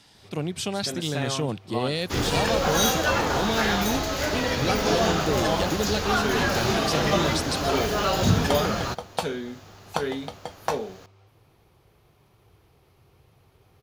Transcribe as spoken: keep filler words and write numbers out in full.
Τον ύψωνα στη Λεμεσόν και το Σάββατο ο Μαρινού είναι Black Monday. Γιατί είναι Black Monday? Γιατί να ξεκινήσουμε στις πρώτες.